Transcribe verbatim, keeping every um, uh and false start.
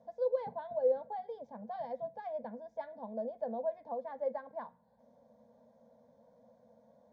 可是卫环委员会立场照理来说，在野党是相同的，你怎么会去投下这张票？